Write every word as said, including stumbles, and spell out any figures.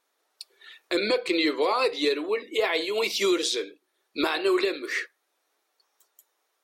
am akken yebɣa ad yerwel i ɛeyyu i t-yurzen, meɛna ulamek.